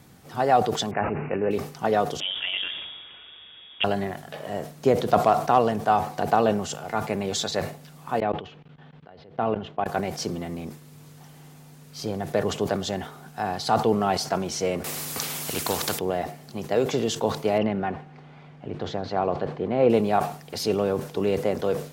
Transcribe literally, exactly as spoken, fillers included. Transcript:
hajautuksen käsittely, eli hajautus tällainen ä, tietty tapa tallentaa tai tallennusrakenne, jossa se hajautus tai se tallennuspaikan etsiminen, niin siinä perustuu tämmöiseen ä, satunnaistamiseen, eli kohta tulee niitä yksityiskohtia enemmän. Eli tosiaan se aloitettiin eilen ja, ja silloin jo tuli eteen toi